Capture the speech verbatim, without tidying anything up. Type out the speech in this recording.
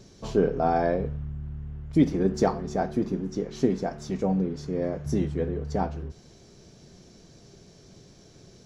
是来具体的讲一下，具体的解释一下其中的一些自己觉得有价值的。